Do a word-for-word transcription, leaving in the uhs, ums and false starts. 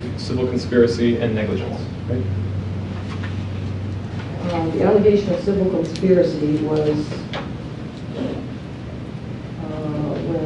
civil conspiracy, and negligence, right? Uh, the allegation of civil conspiracy was